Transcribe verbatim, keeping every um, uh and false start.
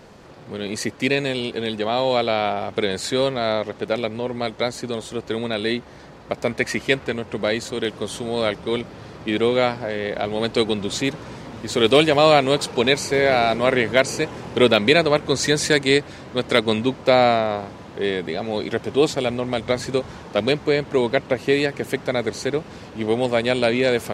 Bueno, insistir en el, en el llamado a la prevención, a respetar las normas del tránsito. Nosotros tenemos una ley bastante exigente en nuestro país sobre el consumo de alcohol y drogas eh, al momento de conducir, y sobre todo el llamado a no exponerse, a no arriesgarse, pero también a tomar conciencia que nuestra conducta, eh, digamos, irrespetuosa de las normas del tránsito también pueden provocar tragedias que afectan a terceros y podemos dañar la vida de familias.